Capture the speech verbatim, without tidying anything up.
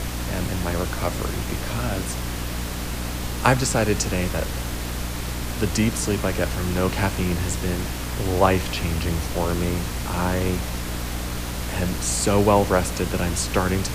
am in my recovery, because I've decided today that the deep sleep I get from no caffeine has been life-changing for me. I am so well rested that I'm starting to